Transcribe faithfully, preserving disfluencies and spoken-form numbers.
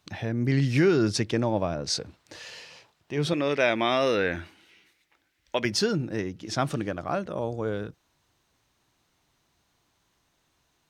have miljøet til genovervejelse. Det er jo sådan noget, der er meget øh, op i tiden, øh, i samfundet generelt, og øh,